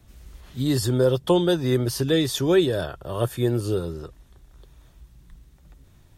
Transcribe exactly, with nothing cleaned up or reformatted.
Yezmer Tom ad yemmeslay s waya ɣef yinẓad.